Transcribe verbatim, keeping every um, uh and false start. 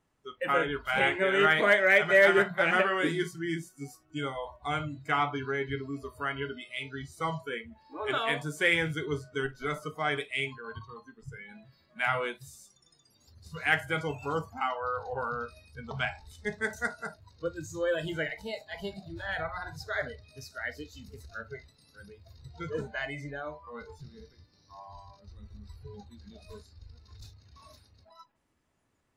the pound your back. Right, point right I, there. I, I, I remember when it used to be this, you know, ungodly rage. You had to lose a friend. You had to be angry, something. Well, and, no. and to Saiyans, it was their justified anger to turn Super Saiyan. Now it's accidental birth power or in the back. But it's the way that he's like, I can't, I can't get you mad. I don't know how to describe it. Describes it. She gets it perfect. Really, is it that easy now? Oh wait, let's see if we get anything. Oh, this one's cool.